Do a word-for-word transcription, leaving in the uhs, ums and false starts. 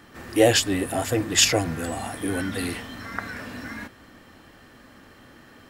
Yes, they, I think they're strong, they like you, and they